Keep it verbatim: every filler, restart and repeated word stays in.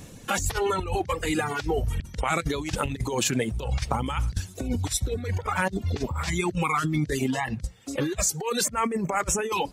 Kasang ng loob ang kailangan mo para gawin ang negosyo na ito. Tama? Kung gusto may paraan, kung ayaw maraming dahilan. And last bonus namin para sa'yo,